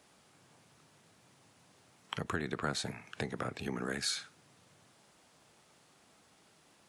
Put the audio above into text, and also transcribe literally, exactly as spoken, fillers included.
are pretty depressing. Think about the human race.